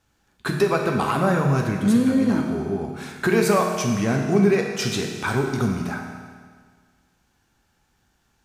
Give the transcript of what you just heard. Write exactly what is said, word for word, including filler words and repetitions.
그때 봤던 만화 영화들도 생각이 음. 나고, 그래서 준비한 오늘의 주제 바로 이겁니다.